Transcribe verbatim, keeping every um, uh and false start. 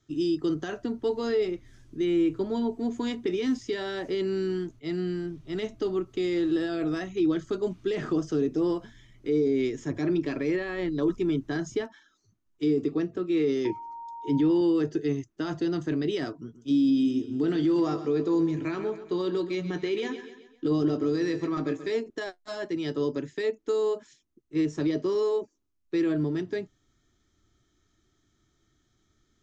y contarte un poco de, de cómo, cómo fue mi experiencia en, en, en esto, porque la verdad es que igual fue complejo, sobre todo eh, sacar mi carrera en la última instancia. Eh, te cuento que yo estu- estaba estudiando enfermería y bueno, yo aprobé todos mis ramos, todo lo que es materia, lo, lo aprobé de forma perfecta, tenía todo perfecto, eh, sabía todo, pero al momento en